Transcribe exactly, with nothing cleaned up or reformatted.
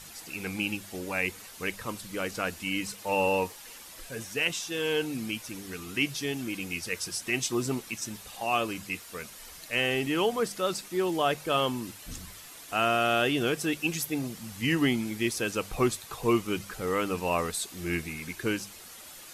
in a meaningful way when it comes to these ideas of possession, meeting religion, meeting these existentialism. It's entirely different. And it almost does feel like, um, uh, you know, it's an interesting viewing this as a post-COVID coronavirus movie, because